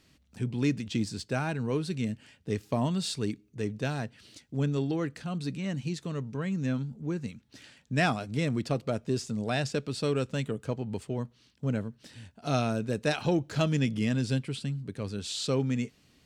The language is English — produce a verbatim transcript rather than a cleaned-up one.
who believe that Jesus died and rose again. They've fallen asleep. They've died. When the Lord comes again, he's going to bring them with him. Now, again, we talked about this in the last episode, I think, or a couple before, whenever, uh, that that whole coming again is interesting because there's so many